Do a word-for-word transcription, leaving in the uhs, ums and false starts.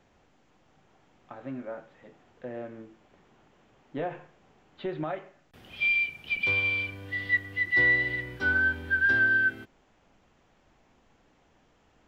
I think that's it. Um, yeah. Cheers, mate.